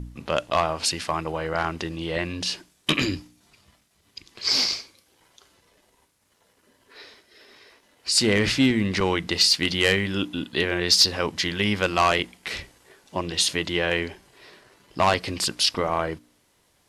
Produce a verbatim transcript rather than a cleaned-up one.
but I obviously find a way around in the end. So yeah, if you enjoyed this video, if this has helped you, leave a like on this video, like and subscribe.